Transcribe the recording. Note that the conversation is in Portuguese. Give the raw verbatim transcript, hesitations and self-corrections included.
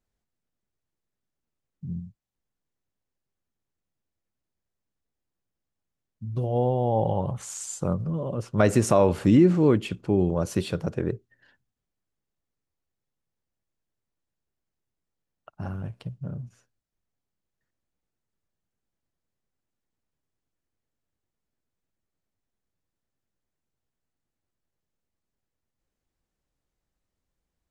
Nossa, nossa. Mas isso ao vivo ou, tipo, assistindo na T V? Ah, que massa.